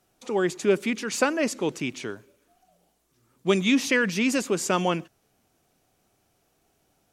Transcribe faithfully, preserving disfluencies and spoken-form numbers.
stories to a future Sunday school teacher. When you share Jesus with someone,